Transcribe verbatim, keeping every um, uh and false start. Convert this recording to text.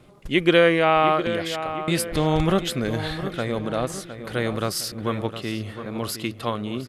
Jegreja Jaszka. Jest to mroczny krajobraz, krajobraz głębokiej morskiej toni.